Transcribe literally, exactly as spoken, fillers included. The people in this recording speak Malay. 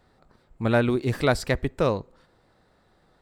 melalui Ikhlas Capital.